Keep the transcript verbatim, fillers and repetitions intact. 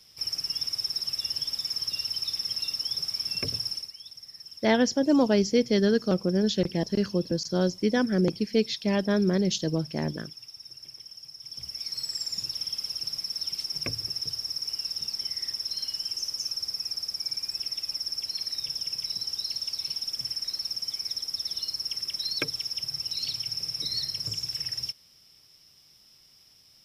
در قسمت مقایسه تعداد کارکنان شرکت‌های خودروساز دیدم همگی فکر کردن من اشتباه کردم.